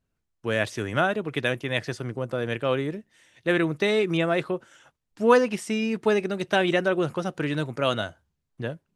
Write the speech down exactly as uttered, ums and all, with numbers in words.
Puede haber sido mi madre, porque también tiene acceso a mi cuenta de Mercado Libre. Le pregunté, mi mamá dijo, puede que sí, puede que no, que estaba mirando algunas cosas, pero yo no he comprado nada. ¿Ya?